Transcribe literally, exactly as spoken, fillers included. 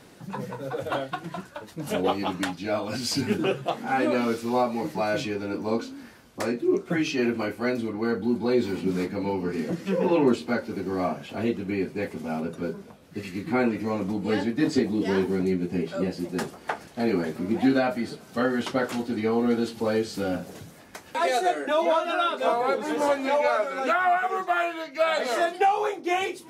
I want you to be jealous. I know it's a lot more flashier than it looks, but I do appreciate if my friends would wear blue blazers when they come over here. Give a little respect to the garage. I hate to be a dick about it, but if you could kindly throw on a blue blazer. It did say blue blazer in the invitation. Okay. Yes, it did. Anyway, if you could do that, be very respectful to the owner of this place. Uh, I said no other. No, everyone together. No, everybody together. I said no engagement.